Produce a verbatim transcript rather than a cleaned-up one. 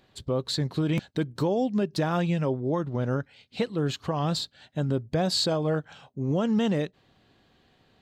books, including the Gold Medallion Award winner Hitler's Cross and the bestseller One Minute